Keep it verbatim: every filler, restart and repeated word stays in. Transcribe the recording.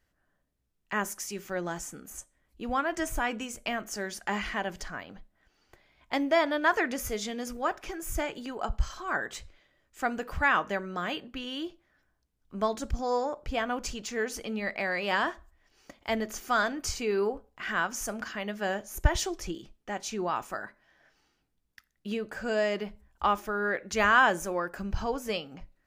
asks you for lessons. You want to decide these answers ahead of time. And then another decision is what can set you apart from the crowd. There might be multiple piano teachers in your area, and it's fun to have some kind of a specialty that you offer. You could offer jazz or composing